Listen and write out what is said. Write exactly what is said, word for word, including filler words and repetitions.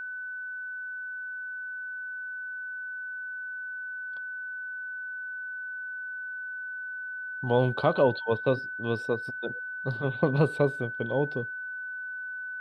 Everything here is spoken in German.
Warum Kackauto? Was hast, was hast du denn? Was hast du denn für ein Auto?